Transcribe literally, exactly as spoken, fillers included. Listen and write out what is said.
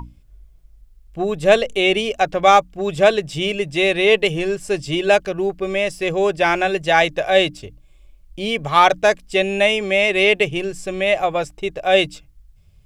पुझल एरी अथवा पुझल झील जे रेड हिल्स झीलक रूपमे सेहो जानल जाइत अछि, ई भारतक चेन्नइमे रेड हिल्समे अवस्थित अछि।